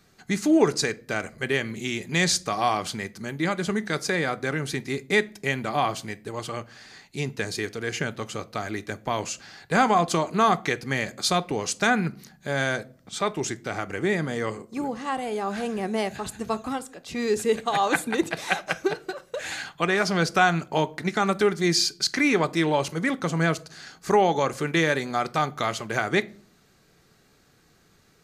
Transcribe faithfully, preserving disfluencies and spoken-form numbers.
Vi fortsätter med dem i nästa avsnitt, men de hade så mycket att säga att det ryms inte i ett enda avsnitt. Det var så intensivt och det är skönt också att ta en liten paus. Det här var alltså Naket med Satu och Stan. Eh, Satu sitter här bredvid mig. Och... Jo, här är jag och hänger med fast det var ganska tjusigt avsnitt. Och det är jag som är Stan och ni kan naturligtvis skriva till oss med vilka som helst frågor, funderingar, tankar som det här väcker.